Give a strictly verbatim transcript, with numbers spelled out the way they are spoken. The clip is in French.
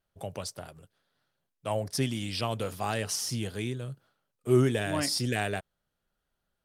compostable. Donc, tu sais, les genres de verre cirés, là, eux, la, ouais. si la, la